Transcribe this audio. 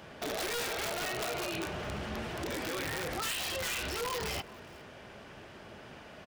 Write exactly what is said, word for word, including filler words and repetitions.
Why are you not doing it?